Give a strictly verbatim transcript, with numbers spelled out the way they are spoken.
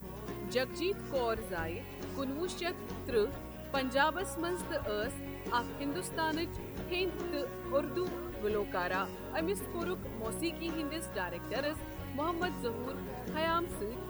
जगजीत कौर زاے کُنوُہ شیتھ ترٕہ پنجابس منٛز تہٕ ٲس اکھ ہندوستانٕچ ہِنٛدی تہٕ اُردوٗ گلوکارہ أمِس کوٚرُکھ موسیقی ہٕنٛدِس ڈایریکٹرس محمد ظہور خیام سۭتۍ۔